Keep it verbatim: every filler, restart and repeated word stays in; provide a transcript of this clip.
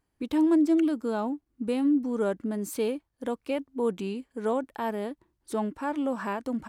बिथांमोनजों लोगोआव बेम बु र'ड, मोनसे रकेट बडी र'ड आरो जंफार लहा दंफायो।